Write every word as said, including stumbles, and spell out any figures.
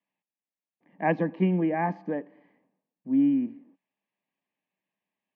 As our King, we ask that we